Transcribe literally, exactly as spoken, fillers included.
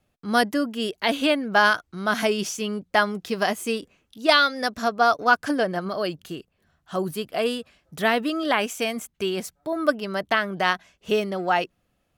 ꯃꯗꯨꯒꯤ ꯑꯍꯦꯟꯕ ꯃꯍꯩꯁꯤꯡ ꯇꯝꯈꯤꯕ ꯑꯁꯤ ꯌꯥꯝꯅ ꯐꯕ ꯋꯥꯈꯜꯂꯣꯟ ꯑꯃ ꯑꯣꯏꯈꯤ! ꯍꯧꯖꯤꯛ ꯑꯩ ꯗ꯭ꯔꯥꯏꯚꯤꯡ ꯂꯥꯏꯁꯦꯟꯁ ꯇꯦꯁ꯭ꯠ ꯄꯨꯝꯕꯒꯤ ꯃꯇꯥꯡꯗ ꯍꯦꯟꯅ ꯋꯥꯏ